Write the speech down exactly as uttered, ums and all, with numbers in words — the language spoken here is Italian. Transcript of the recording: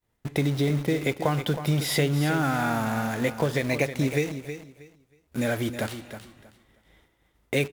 intelligente e quanto ti insegna le cose negative nella vita. E